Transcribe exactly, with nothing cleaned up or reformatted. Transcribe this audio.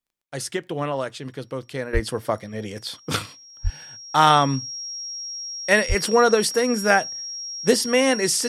I skipped one election because both candidates were fucking idiots. um, and it's one of those things that this man is